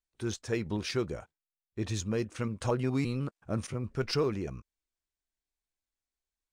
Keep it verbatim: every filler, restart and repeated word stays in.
does table sugar. It is made from toluene and from petroleum.